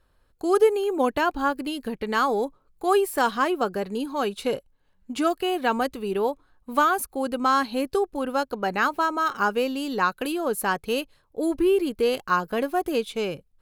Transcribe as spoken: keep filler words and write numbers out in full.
કુદની મોટાભાગની ઘટનાઓ કોઈ સહાય વગરની હોય છે, જોકે રમતવીરો વાંસકૂદમાં હેતુપૂર્વક બનાવવામાં આવેલી લાકડીઓ સાથે ઊભી રીતે આગળ વધે છે.